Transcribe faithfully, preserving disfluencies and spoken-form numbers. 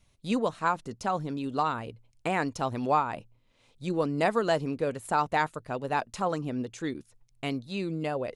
You will have to tell him you lied, and tell him why. You will never let him go to South Africa without telling him the truth, and you know it.